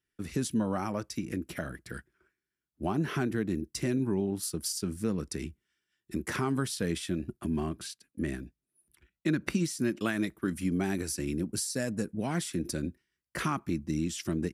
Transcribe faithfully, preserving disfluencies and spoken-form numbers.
of his morality and character, one hundred ten rules of civility in conversation amongst men. In a piece in Atlantic Review magazine, it was said that Washington copied these from the